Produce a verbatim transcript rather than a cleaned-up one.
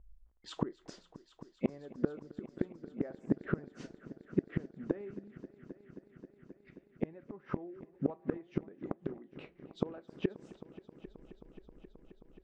script, and it does two things. Yes, different, different days, and it will show what days should they do the week. So let's just